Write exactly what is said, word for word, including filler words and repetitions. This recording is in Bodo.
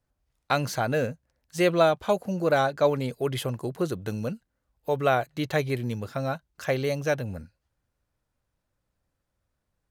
आं सानो जेब्ला फावखुंगुरा गावनि अडिशनखौ फोजोबदोंमोन, अब्ला दिथागिरिनि मोखांआ खायलें जादोंमोन।